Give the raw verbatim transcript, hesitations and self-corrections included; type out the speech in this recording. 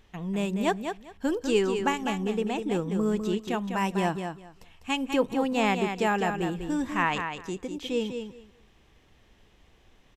nặng nề nhất, hứng chịu ba nghìn mi-li-mét lượng mưa chỉ trong ba giờ. Hàng chục ngôi nhà được cho là bị hư hại chỉ tính riêng